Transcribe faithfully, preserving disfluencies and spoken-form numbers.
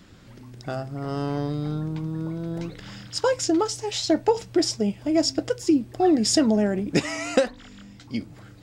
Um, spikes and mustaches are both bristly, I guess, but that's the only similarity. You